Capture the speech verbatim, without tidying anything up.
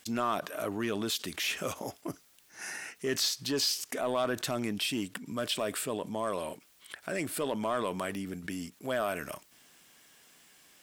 not a realistic show. It's just a lot of tongue-in-cheek, much like Philip Marlowe. I think Philip Marlowe might even be, well, I don't know.